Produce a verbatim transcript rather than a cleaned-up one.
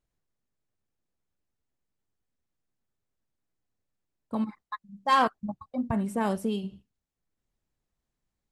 Como empanizado, como pollo empanizado, sí.